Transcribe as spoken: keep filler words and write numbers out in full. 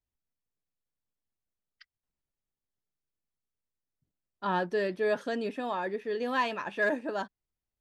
啊，对，就是和女生玩儿就是另外一码事儿，是吧？